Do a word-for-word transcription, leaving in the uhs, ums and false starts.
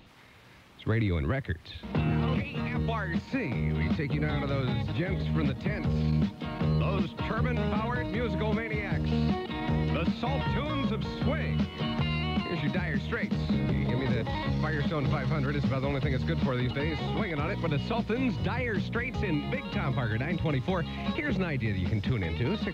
It's Radio and Records. A F R C. We take you down to those gents from the tents. Those turban-powered musical maniacs. The salt tunes of swing. Here's your Dire Straits. You give me the Firestone five hundred. It's about the only thing it's good for these days. Swinging on it for the Sultans. Dire Straits in Big Tom Parker, nine twenty-four. Here's an idea that you can tune into. six